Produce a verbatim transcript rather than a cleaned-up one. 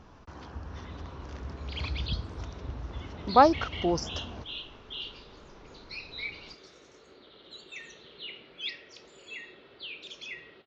Байк-пост.